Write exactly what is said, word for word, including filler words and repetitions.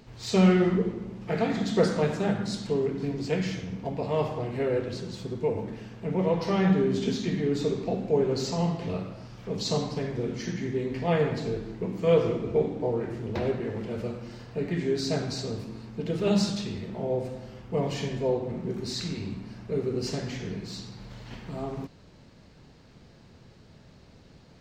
So I'd like to express my thanks for the invitation on behalf of my co-editors for the book, and what I'll try and do is just give you a sort of potboiler sampler of something that, should you be inclined to look further at the book, borrow it from the library or whatever, it gives you a sense of the diversity of Welsh involvement with the sea over the centuries. Um,